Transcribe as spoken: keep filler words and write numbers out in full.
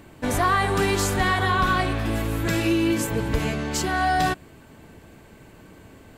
I wish that I could freeze the picture.